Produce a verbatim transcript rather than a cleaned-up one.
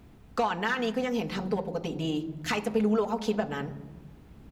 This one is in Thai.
ก่อนหน้านี้ก็ยังเห็นทำตัวปกติดีใครจะไปรู้โลกเขาคิดแบบนั้น